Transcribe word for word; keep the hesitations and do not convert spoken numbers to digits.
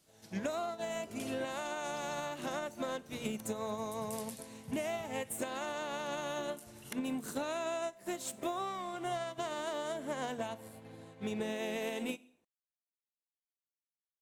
לא רגילה, הזמן פתאום נעצר, נמחק חשבון הרע, הלך ממני